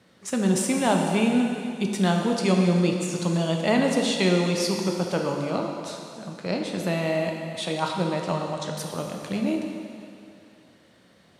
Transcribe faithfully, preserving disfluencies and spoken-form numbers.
בעצם מנסים להבין התנהגות יומיומית, זאת אומרת, אין איזשהו עיסוק בפתולוגיות, אוקיי? שזה שייך באמת לעולמות של הפסיכולוגיה הקלינית.